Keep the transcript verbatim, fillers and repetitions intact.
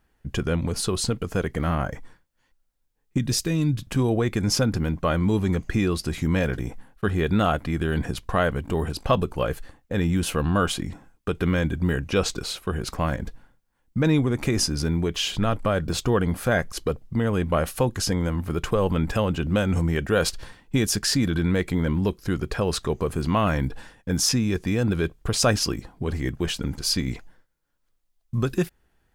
to them with so sympathetic an eye. He disdained to awaken sentiment by moving appeals to humanity, for he had not, either in his private or his public life, any use for mercy, but demanded mere justice for his client. Many were the cases in which, not by distorting facts, but merely by focusing them for the twelve intelligent men whom he addressed, he had succeeded in making them look through the telescope of his mind and see at the end of it precisely what he had wished them to see. But if